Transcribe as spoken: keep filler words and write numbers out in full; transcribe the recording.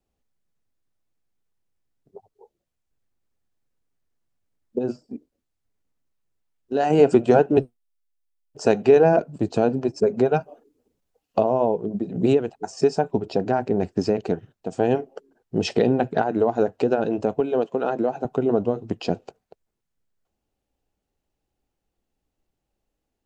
بس لا، هي فيديوهات متسجلة، فيديوهات متسجلة. اه، ب- هي بتحسسك وبتشجعك انك تذاكر، انت فاهم؟ مش كأنك قاعد لوحدك كده، انت كل ما تكون قاعد لوحدك كل ما دماغك بتشتت.